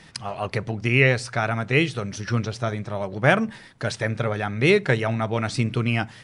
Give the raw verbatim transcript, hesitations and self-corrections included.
El, el que puc dir és que ara mateix doncs, Junts està dintre del govern, que estem treballant bé, que hi ha una bona sintonia